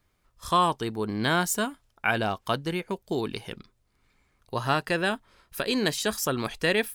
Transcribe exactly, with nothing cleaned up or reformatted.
خاطب الناس على قدر عقولهم. وهكذا فإن الشخص المحترف